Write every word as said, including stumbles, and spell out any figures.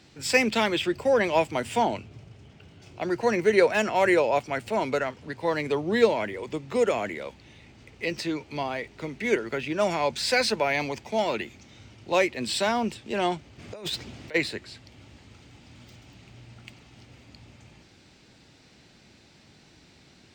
At the same time, it's recording off my phone. I'm recording video and audio off my phone, but I'm recording the real audio, the good audio, into my computer, because you know how obsessive I am with quality. Light and sound, you know, those basics.